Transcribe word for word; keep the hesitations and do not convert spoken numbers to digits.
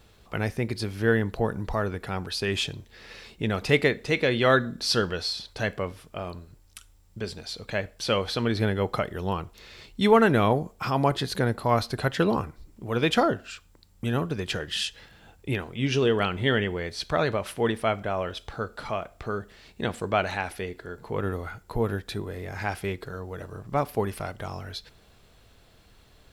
And I think it's a very important part of the conversation. You know, take a take a yard service type of um, business, okay? So if somebody's going to go cut your lawn, you want to know how much it's going to cost to cut your lawn. What do they charge? You know, do they charge, you know, usually around here anyway, it's probably about forty-five dollars per cut per, you know, for about a half acre, quarter to a quarter to a, a half acre or whatever, about forty-five dollars.